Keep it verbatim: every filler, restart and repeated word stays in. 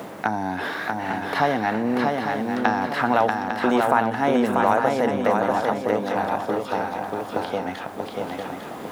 ถ้าอย่างนั้นถ้าอย่างนั้นทางเรารีฟันให้หนึ่งร้อยเปอร์เซ็นต์เต็มเลยครับคุณลูกค้าคุณลูกค้าโอเคไหมครับโอเคไหมครับ